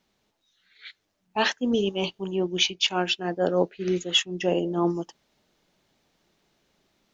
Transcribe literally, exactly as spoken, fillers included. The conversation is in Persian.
وقتی میری مهمونی و گوشیت شارژ نداره و پریزشون جای نان مت